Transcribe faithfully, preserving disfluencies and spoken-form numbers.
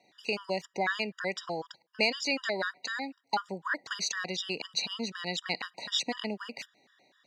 Speaking with Brian Berthold, Managing Director of Workplace Strategy and Change Management at Cushman and Wakefield.